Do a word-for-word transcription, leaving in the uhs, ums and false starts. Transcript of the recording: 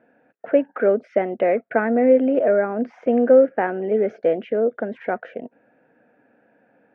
Quick growth centered primarily around single family residential construction.